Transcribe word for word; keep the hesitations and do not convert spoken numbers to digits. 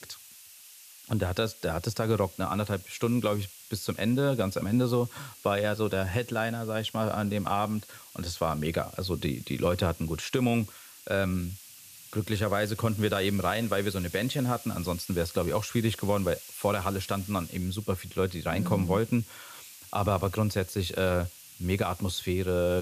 Und der hat das, der hat das da gerockt, ne? Anderthalb Stunden, glaube ich, bis zum Ende, ganz am Ende so, war er so der Headliner, sag ich mal, an dem Abend. Und das war mega. Also die, die Leute hatten gute Stimmung. Ähm, glücklicherweise konnten wir da eben rein, weil wir so eine Bändchen hatten. Ansonsten wäre es, glaube ich, auch schwierig geworden, weil vor der Halle standen dann eben super viele Leute, die reinkommen mhm. wollten. Aber, aber grundsätzlich äh, mega Atmosphäre,